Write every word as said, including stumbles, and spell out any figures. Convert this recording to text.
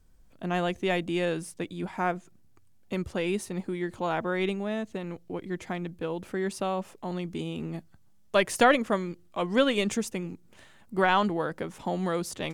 And I like the ideas that you have in place and who you're collaborating with and what you're trying to build for yourself, only being like starting from a really interesting groundwork of home roasting